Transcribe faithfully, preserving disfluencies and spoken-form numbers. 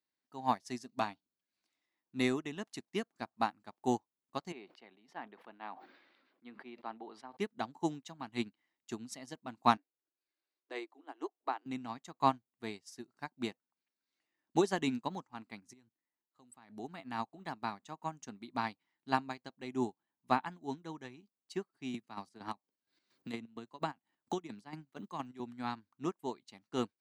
Câu hỏi xây dựng bài. Nếu đến lớp trực tiếp gặp bạn gặp cô, có thể trẻ lý giải được phần nào, nhưng khi toàn bộ giao tiếp đóng khung trong màn hình, chúng sẽ rất băn khoăn. Đây cũng là lúc bạn nên nói cho con về sự khác biệt. Mỗi gia đình có một hoàn cảnh riêng. Không phải bố mẹ nào cũng đảm bảo cho con chuẩn bị bài, làm bài tập đầy đủ và ăn uống đâu đấy trước khi vào giờ học. Nên mới có bạn, cô điểm danh vẫn còn nhồm nhoàm nuốt vội chén cơm.